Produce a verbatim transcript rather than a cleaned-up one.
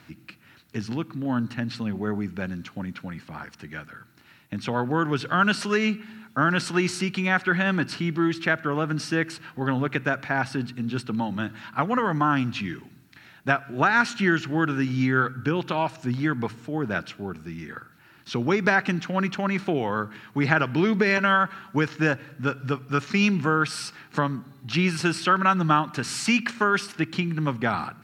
week is look more intentionally where we've been in twenty twenty-five together. And so our word was earnestly, earnestly seeking after him. It's Hebrews chapter eleven, six. We're going to look at that passage in just a moment. I want to remind you that last year's word of the year built off the year before that's word of the year. So way back in twenty twenty-four, we had a blue banner with the, the, the, the theme verse from Jesus' Sermon on the Mount to seek first the kingdom of God.